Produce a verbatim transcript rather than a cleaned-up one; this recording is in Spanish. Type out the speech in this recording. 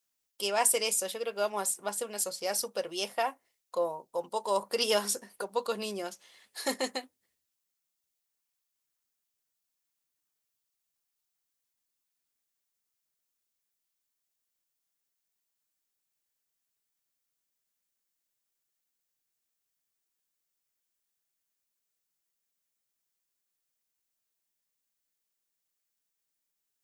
Que va a ser eso, yo creo que vamos a va a ser una sociedad súper vieja con con pocos críos, con pocos niños.